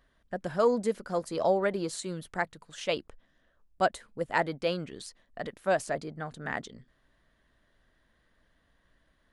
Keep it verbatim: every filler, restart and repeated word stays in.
that the whole difficulty already assumes practical shape, but with added dangers that at first I did not imagine.